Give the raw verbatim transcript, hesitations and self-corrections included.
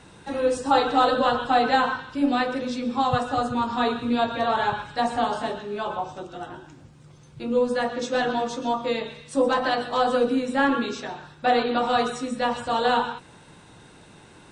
تروریست‌های طالب و القاعده که حمایت رژیم‌ها و سازمان‌های بنیادگرا را در سراسر دنیا با خود دارند. امروز در کشور ما و شما که صحبت از آزادی زن میشه، برای این بهای سیزده ساله